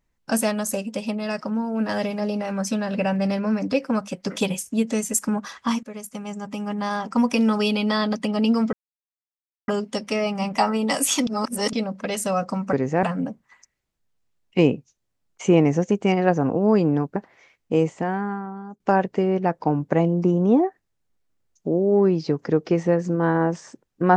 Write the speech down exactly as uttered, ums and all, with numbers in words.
O sea, no sé, te genera como una adrenalina emocional grande en el momento y como que tú quieres. Y entonces es como, ay, pero este mes no tengo nada, como que no viene nada, no tengo ningún pro- producto que venga en camino, haciendo y uno por eso va Pereza. comprando. Sí, sí, en eso sí tienes razón. Uy, no, pa- esa parte de la compra en línea, uy, yo creo que esa es más, más